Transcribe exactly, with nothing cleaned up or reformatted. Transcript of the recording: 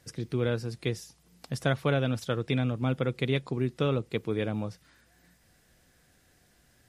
escrituras, es que es estar fuera de nuestra rutina normal, pero quería cubrir todo lo que pudiéramos.